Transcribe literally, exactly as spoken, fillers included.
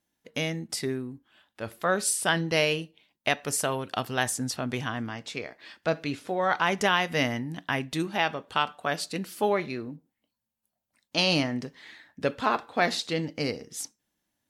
into the first Sunday episode of Lessons from Behind My Chair. But before I dive in, I do have a pop question for you. And the pop question is,